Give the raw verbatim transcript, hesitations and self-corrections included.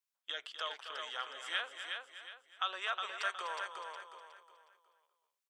jak i ta, o której ja mówię, ale ja bym tego